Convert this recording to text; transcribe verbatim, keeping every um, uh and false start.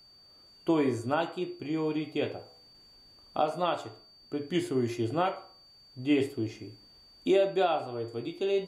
то есть знаки приоритета. А значит, предписывающий знак действующий и обязывает водителей